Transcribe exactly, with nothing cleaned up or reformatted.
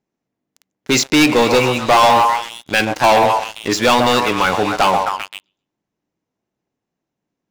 Crispy golden brown mantou is well known in my hometown.